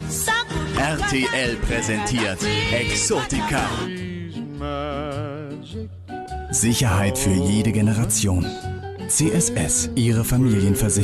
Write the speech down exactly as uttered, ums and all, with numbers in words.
R T L präsentiert Exotica. Sicherheit für jede Generation. C S S, Ihre Familienversicherung.